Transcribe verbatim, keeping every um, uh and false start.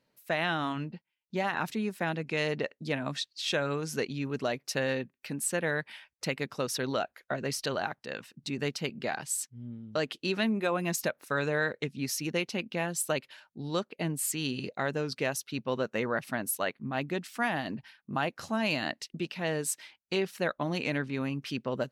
found, yeah, after you found a good, you know, sh- shows that you would like to consider, take a closer look. Are they still active? Do they take guests? Mm. Like even going a step further, if you see they take guests, like look and see, are those guest people that they reference, like my good friend, my client? Because if they're only interviewing people that